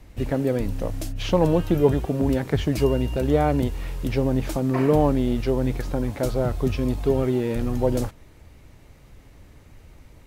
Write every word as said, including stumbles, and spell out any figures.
di cambiamento. Ci sono molti luoghi comuni anche sui giovani italiani, i giovani fannulloni, i giovani che stanno in casa con i genitori e non vogliono